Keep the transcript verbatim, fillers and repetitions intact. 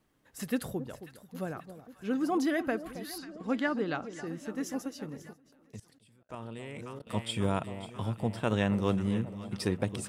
C'était trop bien. Voilà. Je ne vous en dirai pas plus. Regardez-la, c'était sensationnel. Est-ce que tu veux parler quand tu as rencontré Adrian Grenier et que tu ne savais pas qui